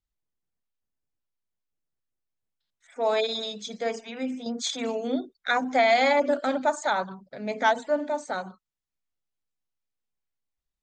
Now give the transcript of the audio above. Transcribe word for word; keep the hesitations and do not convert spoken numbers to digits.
Foi de dois mil e vinte e um até do ano passado, metade do ano passado.